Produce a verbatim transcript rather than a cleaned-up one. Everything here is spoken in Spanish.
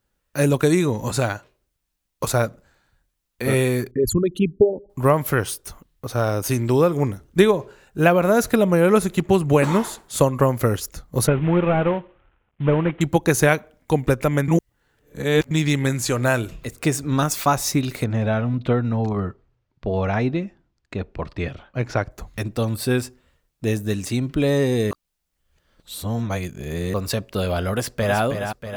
Es lo que digo, o sea, o sea, eh, es un equipo run first, o sea, sin duda alguna. Digo, la verdad es que la mayoría de los equipos buenos son run first. O sea, es muy raro ver un equipo que sea completamente eh, unidimensional. Es que es más fácil generar un turnover por aire que por tierra. Exacto. Entonces, desde el simple son, concepto de valor esperado, espera, espera.